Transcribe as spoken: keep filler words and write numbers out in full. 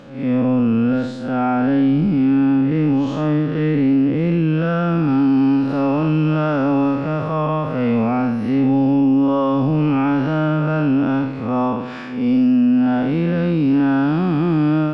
يلبس عليهم بمسيطر إلا من تولى وكفر فيعذبه الله العذاب الأكبر إن إلينا